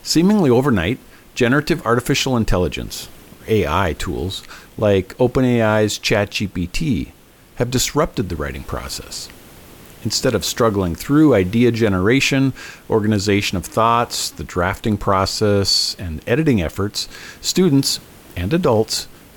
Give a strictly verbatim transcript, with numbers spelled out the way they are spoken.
Seemingly overnight, generative artificial intelligence, A I tools, like OpenAI's ChatGPT, have disrupted the writing process. Instead of struggling through idea generation, organization of thoughts, the drafting process, and editing efforts, students and adults